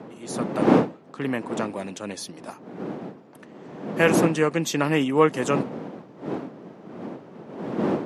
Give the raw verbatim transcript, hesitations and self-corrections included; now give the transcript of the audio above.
있었다고 클리멘코 장관은 전했습니다. 헤르손 지역은 지난해 이월 개전